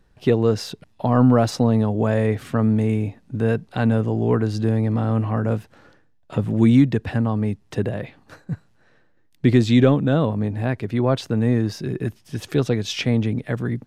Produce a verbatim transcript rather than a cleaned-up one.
miraculous arm wrestling away from me that I know the Lord is doing in my own heart of, of will you depend on me today? Because you don't know. I mean, heck, if you watch the news, it, it feels like it's changing every